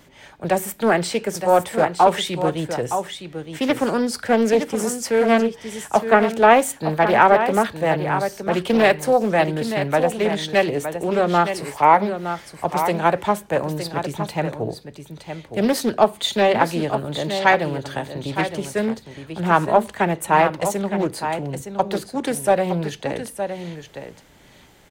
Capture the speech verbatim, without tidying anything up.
Und das ist nur ein schickes Wort für Aufschieberitis. Viele von uns können sich dieses Zögern auch gar nicht leisten, weil die Arbeit gemacht werden muss, weil die Kinder erzogen werden müssen, weil das Leben schnell ist, ohne danach zu fragen, ob es denn gerade passt bei uns mit diesem Tempo. Wir müssen oft schnell agieren und Entscheidungen treffen, die wichtig sind, und haben oft keine Zeit, es in Ruhe zu tun. Ob das gut ist, sei dahingestellt.